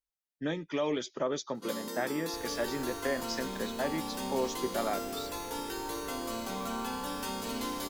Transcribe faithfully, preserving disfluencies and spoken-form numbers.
No inclou les proves complementàries que s'hagin de fer en centres mèdics o hospitalaris.